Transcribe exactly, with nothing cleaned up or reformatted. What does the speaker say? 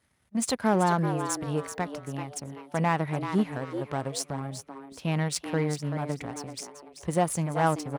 Mister Carlyle mused, but he expected the answer, for neither had he heard of the brothers Thorne, tanners, curriers, and leather dressers, possessing a relative